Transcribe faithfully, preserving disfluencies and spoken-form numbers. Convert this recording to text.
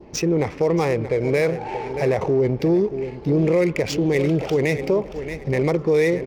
siendo una forma de entender a la juventud y un rol que asume el INJU en esto, en el marco de